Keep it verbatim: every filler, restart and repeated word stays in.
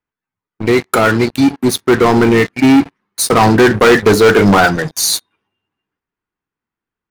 Lake Carnegie is predominantly surrounded by desert environments.